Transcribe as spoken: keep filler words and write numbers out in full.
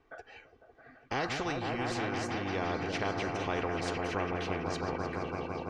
actually uses the, uh, the chapter titles from King's Book.